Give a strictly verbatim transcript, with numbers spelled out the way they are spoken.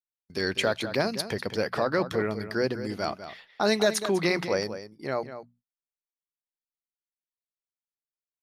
their tractor guns, pick up that cargo, put it on the grid, and move out. I think that's cool gameplay. And, you know,